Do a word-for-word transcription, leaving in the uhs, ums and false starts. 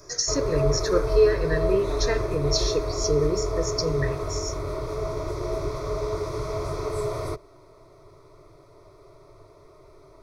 siblings to appear in a League Championship Series as teammates.